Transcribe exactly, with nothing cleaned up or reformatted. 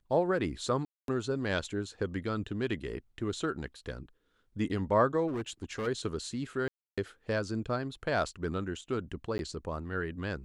Already, some owners and masters have begun to mitigate, to a certain extent, the embargo which the choice of a seafaring life has in times past been understood to place upon married men.